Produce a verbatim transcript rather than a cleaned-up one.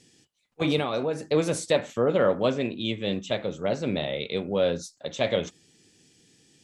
Well, you know, it was it was a step further. It wasn't even Checo's resume. It was Checo's